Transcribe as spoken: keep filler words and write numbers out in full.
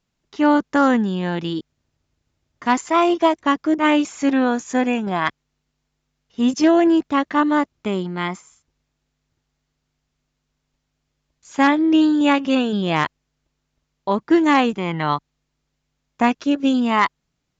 境等により火災が拡大する恐れが非常に高まっています。山林野原や屋外での焚き火や